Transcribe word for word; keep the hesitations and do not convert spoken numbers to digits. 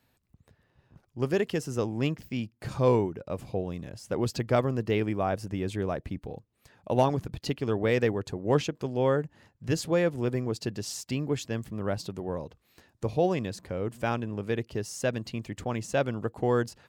Leviticus is a lengthy code of holiness that was to govern the daily lives of the Israelite people. Along with the particular way they were to worship the Lord, this way of living was to distinguish them from the rest of the world. The holiness code, found in Leviticus seventeen through twenty-seven, records